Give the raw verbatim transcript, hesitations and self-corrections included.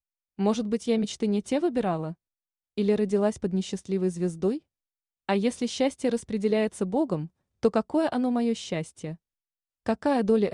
Может быть, я мечты не те выбирала? Или родилась под несчастливой звездой? А если счастье распределяется Богом, то какое оно мое счастье? Какая доля